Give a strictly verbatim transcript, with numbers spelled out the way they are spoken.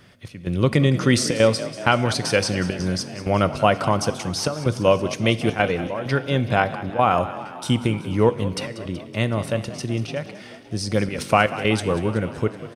If you've been looking to increase sales, have more success in your business, and want to apply concepts from Selling with Love which make you have a larger impact while keeping your integrity and authenticity in check, this is going to be a five days where we're going to put